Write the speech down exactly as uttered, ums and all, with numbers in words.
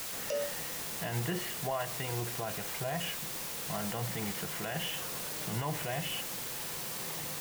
And this white thing looks like a flash. I don't think it's a flash, so no flash.